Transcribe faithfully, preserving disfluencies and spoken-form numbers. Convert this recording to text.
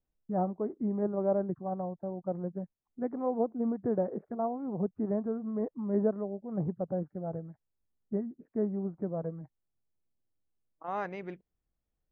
या हम कोई ईमेल वगैरह लिखवाना होता है वो कर लेते हैं। लेकिन वो बहुत लिमिटेड है, इसके अलावा भी बहुत चीज़ें हैं जो मे, मेजर लोगों को नहीं पता है इसके बारे में, ये इसके यूज़ के बारे में। हाँ नहीं, बिल्कुल